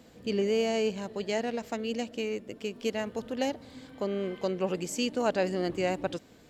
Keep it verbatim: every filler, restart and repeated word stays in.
y la idea es apoyar a las familias que, que quieran postular con, con los requisitos a través de una entidad de patrocinio.